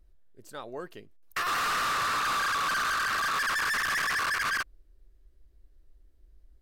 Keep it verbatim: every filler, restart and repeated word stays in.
It's not working.